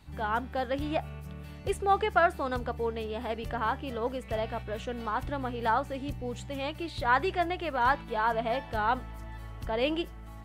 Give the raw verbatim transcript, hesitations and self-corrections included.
काम कर रही है। इस मौके पर सोनम कपूर ने यह भी कहा कि लोग इस तरह का प्रश्न मात्र महिलाओं से ही पूछते हैं कि शादी करने के बाद क्या वह काम करेंगी।